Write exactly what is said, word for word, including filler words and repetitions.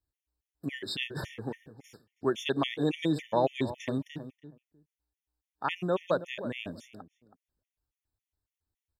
Where my enemies are always blinking. I know what that means.